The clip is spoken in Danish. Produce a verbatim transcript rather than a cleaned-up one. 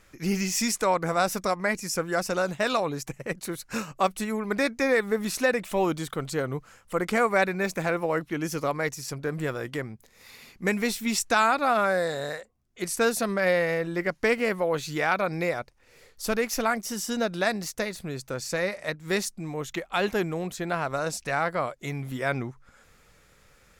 i de sidste år, det har været så dramatisk, så vi også har lavet en halvårlig status op til jul. Men det, det vil vi slet ikke foruddiskontere nu, for det kan jo være, at det næste halve år ikke bliver lige så dramatisk, som dem, vi har været igennem. Men hvis vi starter øh, et sted, som øh, ligger begge vores hjerter nært, så er det ikke så lang tid siden, at landets statsminister sagde, at Vesten måske aldrig nogensinde har været stærkere, end vi er nu.